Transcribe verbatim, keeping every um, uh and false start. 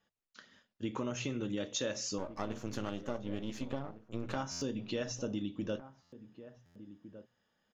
riconoscendogli accesso alle funzionalità di verifica, incasso e richiesta di liquidazione